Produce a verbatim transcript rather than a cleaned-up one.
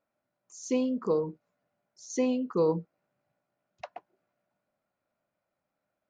cinco, cinco.